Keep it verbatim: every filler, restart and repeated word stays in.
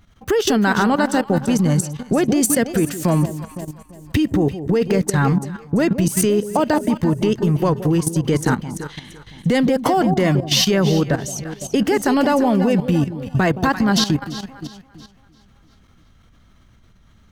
Cooperation na another type of business wey dey separate from people wey get am, wey be say other people dey involved wey still get am. Dem dey call them shareholders. E get another one wey be by partnership.